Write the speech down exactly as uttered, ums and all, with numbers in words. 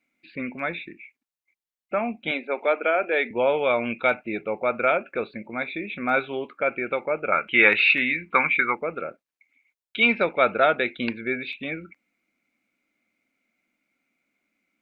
cinco mais x. Então, quinze ao quadrado é igual a um cateto ao quadrado, que é o cinco mais x, mais o outro cateto ao quadrado, que é x, então x ao quadrado. quinze ao quadrado é quinze vezes quinze,